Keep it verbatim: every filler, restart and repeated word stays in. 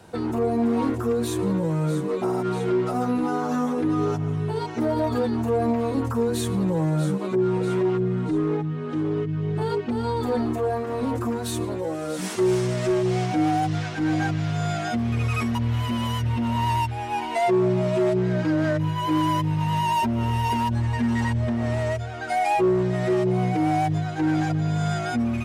Bring me Christmas, I'm out. Bring me Christmas, bring me Christmas.